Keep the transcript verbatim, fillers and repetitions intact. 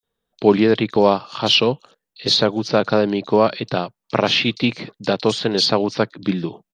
poliedrikoa jaso, ezagutza akademikoa eta praxitik datozen ezagutzak bildu.